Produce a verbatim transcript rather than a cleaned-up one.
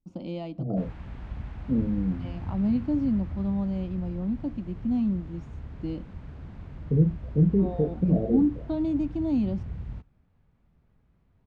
その エーアイ とか。もう、うん。で、アメリカ人の子供で今読み書きできないんですって。え、本当にそ、もう、いや、そんなんあるんですか？本当にできないらし